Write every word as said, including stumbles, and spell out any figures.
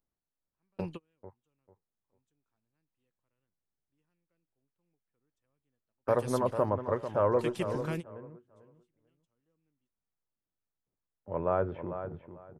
تعرف ان انا اصلا ما اتفرجتش على ولاد تركي رزق. بوكاني. والله عايز اشوف.